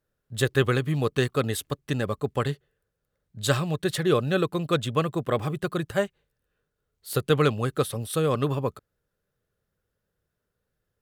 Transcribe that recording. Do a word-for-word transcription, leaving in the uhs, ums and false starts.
ଯେତେବେଳେ ବି ମୋତେ ଏକ ନିଷ୍ପତ୍ତି ନେବାକୁ ପଡ଼େ, ଯାହା ମୋତେ ଛାଡ଼ି ଅନ୍ୟ ଲୋକଙ୍କ ଜୀବନକୁ ପ୍ରଭାବିତ କରିଥାଏ, ସେତେବେଳେ ମୁଁ ଏକ ସଂଶୟ ଅନୁଭବ କ